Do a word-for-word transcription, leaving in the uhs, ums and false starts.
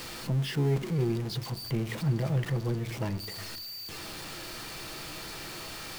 Punctuate areas of uptake under ultraviolet light.